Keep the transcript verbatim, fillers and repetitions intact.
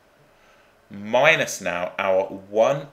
minus now our one